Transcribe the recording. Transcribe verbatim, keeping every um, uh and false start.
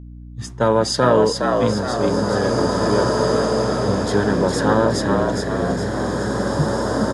Está basado en la Segunda Guerra Mundial, con misiones basadas en la realidad.